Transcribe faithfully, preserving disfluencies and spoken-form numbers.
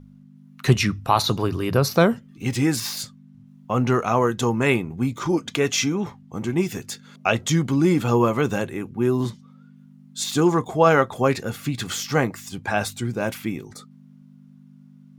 Could you possibly lead us there? It is under our domain. We could get you underneath it. I do believe, however, that it will still require quite a feat of strength to pass through that field.